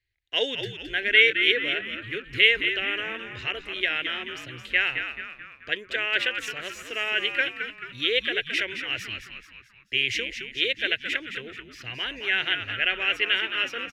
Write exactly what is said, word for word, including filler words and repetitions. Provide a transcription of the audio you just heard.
औध् नगरे एव युद्धे मृतानां भारतीयानां संख्या पञ्चाशत् सहस्राधिक एकलक्षम् आसीत्। तेषु एकलक्षं तु सामान्याः नगरवासिनः आसन्।